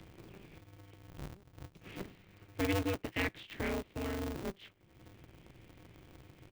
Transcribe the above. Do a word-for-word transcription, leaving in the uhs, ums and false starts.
We're going to go with the Axe Trail form, which